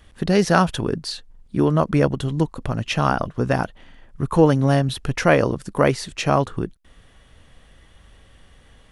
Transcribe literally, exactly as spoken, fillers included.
For days afterwards, you will not be able to look upon a child without recalling Lamb's portrayal of the grace of childhood.